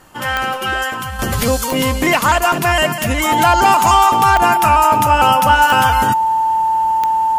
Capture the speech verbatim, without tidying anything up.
UP Bihar में खिलल हमर नामवा।